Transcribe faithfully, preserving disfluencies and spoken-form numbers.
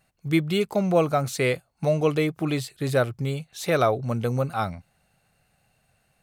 बिब्दि कम्बल गांसे मंगलदै पुलिस रिजार्भनि सेलआव मोनदोंमोन आं।